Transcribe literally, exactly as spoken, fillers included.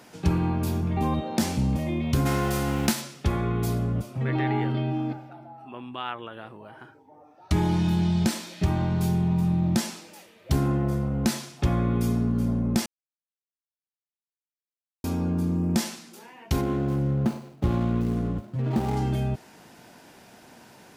Material bomber लगा हुआ है।